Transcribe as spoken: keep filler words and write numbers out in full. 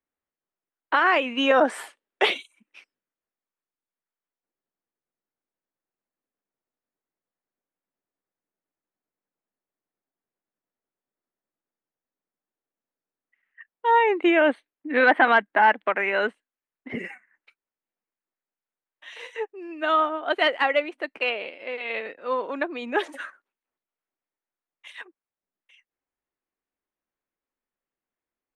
Ay, Dios. Ay, Dios, me vas a matar, por Dios. No, o sea, habré visto que, eh, u unos minutos.